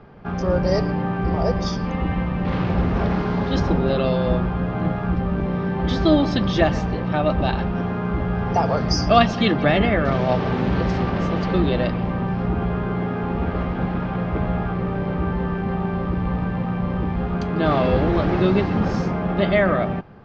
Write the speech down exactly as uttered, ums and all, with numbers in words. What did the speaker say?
Inverted much? Just a little. Just a little suggestive. How about that? That works. Oh, I see a red arrow off in the distance. Let's go get it. No, let me go get this, the arrow.